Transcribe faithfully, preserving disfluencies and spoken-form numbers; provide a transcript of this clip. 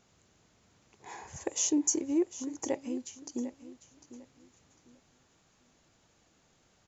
фэшн тв ультра эйч ди